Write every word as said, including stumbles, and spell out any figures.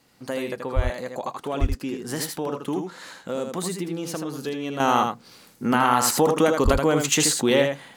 tady takové jako aktualitky ze sportu. Pozitivní samozřejmě na, na sportu jako takovém v Česku je,